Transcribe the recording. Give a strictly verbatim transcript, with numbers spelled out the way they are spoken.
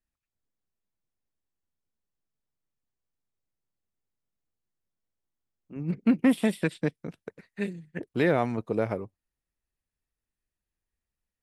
ليه يا عم؟ كلها حلو.